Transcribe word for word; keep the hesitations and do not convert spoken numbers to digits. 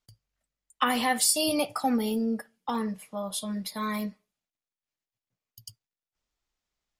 I have seen it coming on for some time.